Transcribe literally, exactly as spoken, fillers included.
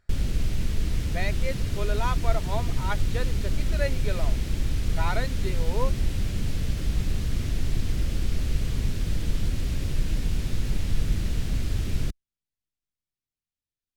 package खोलला पर हम आश्चर्यचकित रहि गेलहुँ कारण जे ओ